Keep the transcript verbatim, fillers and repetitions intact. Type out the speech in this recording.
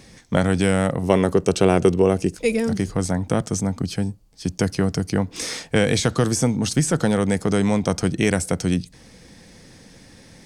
Mert hogy uh, vannak ott a családodból, akik, akik hozzánk tartoznak, úgyhogy, úgyhogy tök jó, tök jó. Uh, és akkor viszont most visszakanyarodnék oda, hogy mondtad, hogy érezted, hogy így